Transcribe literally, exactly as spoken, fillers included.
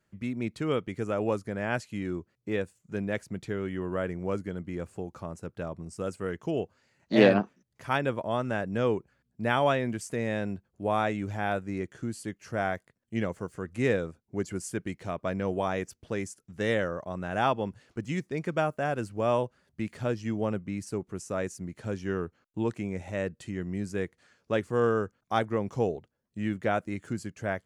beat me to it because I was going to ask you if the next material you were writing was going to be a full concept album. So that's very cool. And yeah. kind of on that note, now I understand why you have the acoustic track, you know, for Forgive, which was Sippy Cup. I know why it's placed there on that album. But do you think about that as well? Because you want to be so precise and because you're looking ahead to your music. Like for I've Grown Cold, you've got the acoustic track